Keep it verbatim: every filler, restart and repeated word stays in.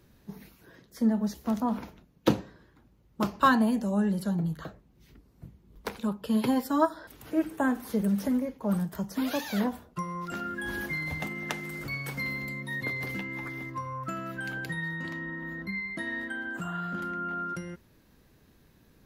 지내고 싶어서 막판에 넣을 예정입니다. 이렇게 해서 일단 지금 챙길 거는 다 챙겼고요.